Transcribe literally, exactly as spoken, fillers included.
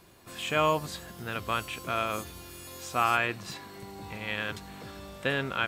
shelves, and then a bunch of sides, and then I